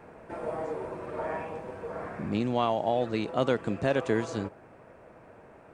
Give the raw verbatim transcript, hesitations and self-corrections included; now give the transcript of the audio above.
Meanwhile, all the other competitors and